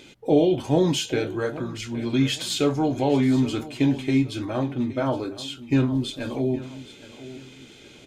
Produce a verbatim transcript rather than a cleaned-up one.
Old Homestead Records released several volumes of Kincaid's mountain ballads, hymns, and old